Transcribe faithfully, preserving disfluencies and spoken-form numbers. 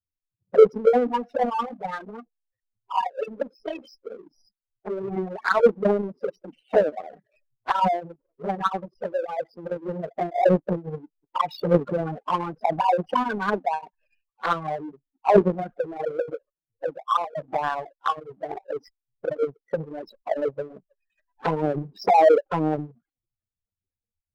It's very much in Alabama, uh, in the safe space. And I was born in sixty-four, um, when all the civil rights movement and everything was actually going on. So by the time I got um, old enough to know what it was all about, all of that is pretty much over. Um, so, um,